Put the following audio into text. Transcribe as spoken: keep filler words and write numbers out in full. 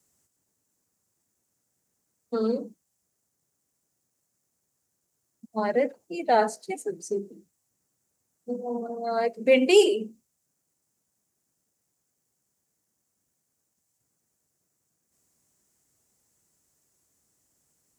हम्म। भारत की राष्ट्रीय सब्जी। अ, भिंडी।